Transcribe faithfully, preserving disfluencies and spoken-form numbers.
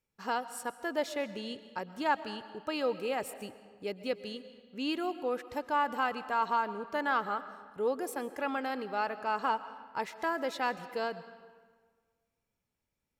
सप्तदश डी अद्यापि उपयोगे अस्ति, यद्यपि वीरो कोष्ठकाधारिताः नूतनाः रोगसङ्क्रमण निवारकाः अष्टादशाधिक